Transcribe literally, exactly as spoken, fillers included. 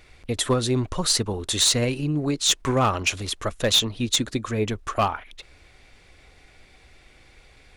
It was impossible to say in which branch of his profession he took the greater pride.